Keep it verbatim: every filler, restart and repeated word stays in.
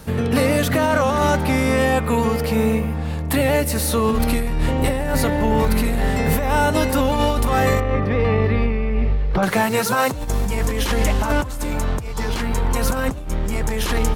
Лишь короткие гудки, третьи сутки, незабудки вянут у твоей двери. Только не звони, не пиши, отпусти, не держи. Не звони, не пиши,